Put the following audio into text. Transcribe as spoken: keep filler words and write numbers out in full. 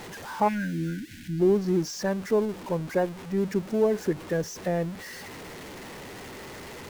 Hull lose his Central contract due to poor fitness and